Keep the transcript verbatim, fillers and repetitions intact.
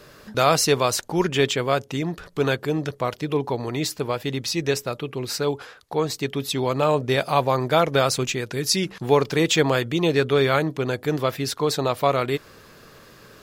Da, se va scurge ceva timp până când Partidul Comunist va fi lipsit de statutul său constituțional de avangardă a societății, vor trece mai bine de doi ani până când va fi scos în afara legii.